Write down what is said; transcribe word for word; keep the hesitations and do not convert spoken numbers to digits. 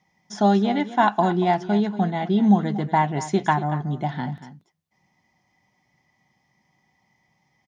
سایر فعالیت‌های هنری مورد بررسی قرار می‌دهند.